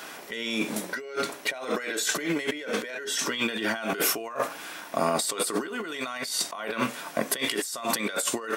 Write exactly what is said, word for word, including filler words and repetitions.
a good calibrated screen, maybe a better screen than you had before. Uh, so it's a really, really nice item. I think it's something that's worth